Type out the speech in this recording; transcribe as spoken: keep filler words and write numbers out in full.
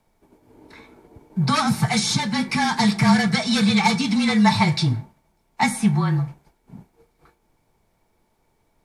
ضعف الشبكة الكهربائية للعديد من المحاكم. السي بوانا